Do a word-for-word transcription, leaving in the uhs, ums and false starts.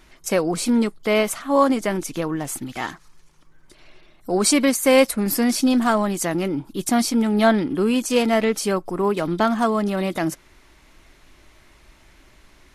제오십육 대 사원의장직에 올랐습니다. 오십일 세의 존슨 신임 하원의장은 이천십육 년 루이지애나를 지역구로 연방하원의원에 당선